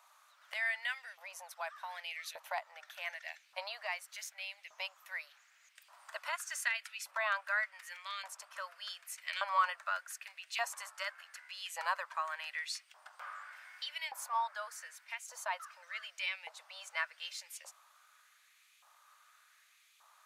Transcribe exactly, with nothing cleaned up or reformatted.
There are a number of reasons why pollinators are threatened in Canada, and you guys just named a big three. The pesticides we spray on gardens and lawns to kill weeds and unwanted bugs can be just as deadly to bees and other pollinators. Even in small doses, pesticides can really damage a bee's navigation system.